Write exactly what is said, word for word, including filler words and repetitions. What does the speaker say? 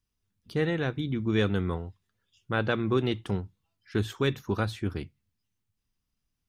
Quel est l'avis du Gouvernement ? Madame Bonneton, je souhaite vous rassurer.